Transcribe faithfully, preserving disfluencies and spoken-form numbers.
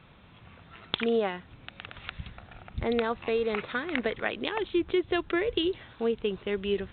Mia. And they'll fade in time, but right now she's just so pretty. We think they're beautiful.